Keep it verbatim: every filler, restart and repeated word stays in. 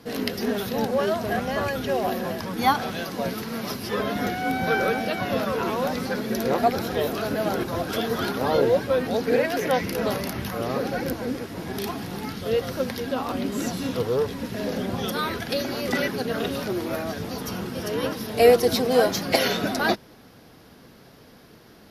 Well, and now enjoy. Ja. Grünes noch. Jetzt kommt wieder eins. Evet, açılıyor.